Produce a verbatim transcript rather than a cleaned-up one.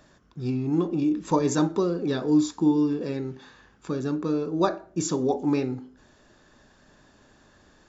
you know you, for example ya old school and for example what is a walkman